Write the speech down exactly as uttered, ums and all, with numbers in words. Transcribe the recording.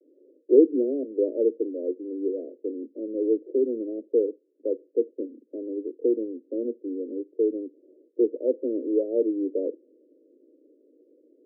Great job uh, Edison-wise in the U S and, and they were creating an actual like fiction, and they were creating fantasy, and they were creating this alternate reality that